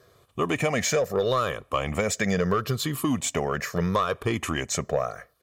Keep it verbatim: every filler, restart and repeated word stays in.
They're becoming self-reliant by investing in emergency food storage from My Patriot Supply.